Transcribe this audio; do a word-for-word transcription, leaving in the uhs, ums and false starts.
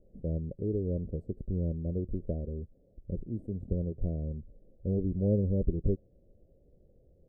from eight a.m. till six p.m. Monday through Friday. That's Eastern Standard Time, and we'll be more than happy to take